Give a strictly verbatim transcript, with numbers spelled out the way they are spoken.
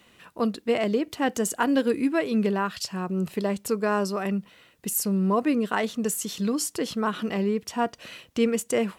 Und wer erlebt hat, dass andere über ihn gelacht haben, vielleicht sogar so ein bis zum Mobbing reichendes sich lustig machen erlebt hat, dem ist der